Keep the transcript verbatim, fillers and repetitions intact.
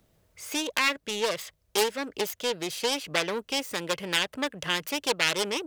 C R P F एवं इसके विशेष बलों के संगठनात्मक ढांचे के बारे में